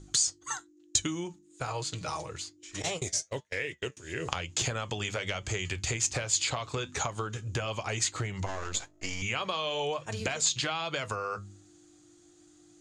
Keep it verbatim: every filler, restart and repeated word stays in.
two thousand dollars. Jeez. Okay, good for you. I cannot believe I got paid to taste test chocolate covered Dove ice cream bars. Yummo. Best get... job ever.